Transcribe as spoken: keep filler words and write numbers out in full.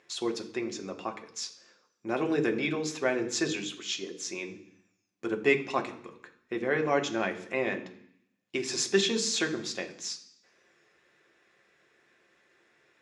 sorts of things in the pockets. Not only the needles, thread, and scissors which she had seen, but a big pocketbook, a very large knife, and a suspicious circumstance.